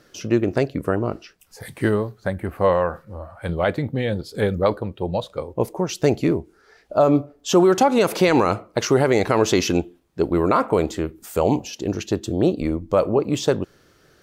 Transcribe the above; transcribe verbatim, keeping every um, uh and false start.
Mister Dugin, thank you very much. Thank you. Thank you for uh, inviting me, and, and welcome to Moscow. Of course, thank you. Um, so we were talking off camera. Actually, we were having a conversation that we were not going to film. Just interested to meet you. But what you said was